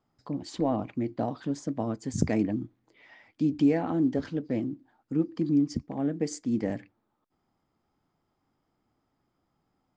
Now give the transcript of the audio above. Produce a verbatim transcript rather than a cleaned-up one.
kom swaar met daaglikse waterskeiding. Die D A in Digtebeng roep die munisipale bestuurder